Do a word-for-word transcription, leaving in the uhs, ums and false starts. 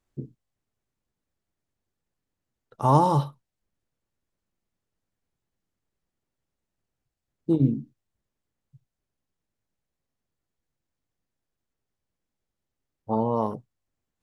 哦，嗯，哦，